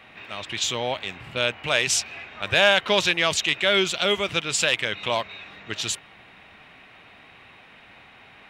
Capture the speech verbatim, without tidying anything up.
Last we saw in third place. And there Korzeniowski goes over the Doseko clock, which is